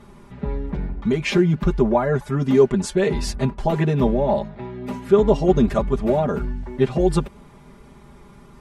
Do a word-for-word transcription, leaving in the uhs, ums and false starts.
Make sure you put the wire through the open space and plug it in the wall. Fill the holding cup with water. It holds up